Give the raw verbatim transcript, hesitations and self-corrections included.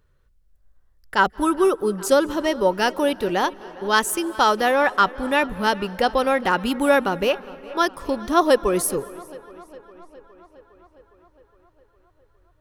কাপোৰবোৰ উজ্জ্বলভাৱে বগা কৰি তোলা ৱাশ্বিং পাউডাৰৰ আপোনাৰ ভুৱা বিজ্ঞাপনৰ দাবীবোৰৰ বাবে মই ক্ষুব্ধ হৈ পৰিছোঁ।